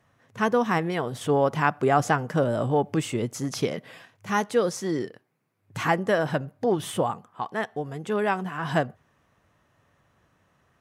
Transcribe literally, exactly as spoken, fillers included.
他都还没有说他不要上课了或不学之前，他就是谈得很不爽。好，那我们就让他很